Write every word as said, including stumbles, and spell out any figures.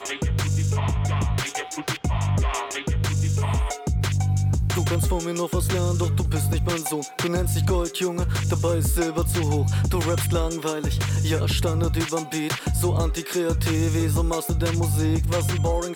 Du kommst vor mir nur vors Lernen, doch du bist nicht mein Sohn. Du nennst dich Gold, Junge, dabei ist Silber zu hoch. Du rappst langweilig, ja Standard überm Beat. So antikreativ, wieso machst du denn Musik? Was ein boring